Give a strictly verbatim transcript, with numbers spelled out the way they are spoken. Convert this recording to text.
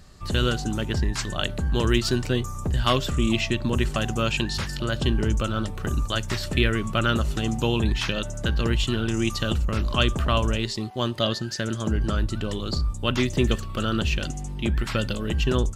trailers and magazines alike. More recently, the house reissued modified versions of the legendary banana print, like this fiery banana flame bowling shirt that originally retailed for an eye-brow-raising one thousand seven hundred ninety dollars. What do you think of the banana shirt? Do you prefer the original